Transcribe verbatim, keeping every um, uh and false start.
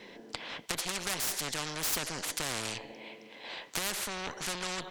But he rested on the seventh day. Therefore the Lord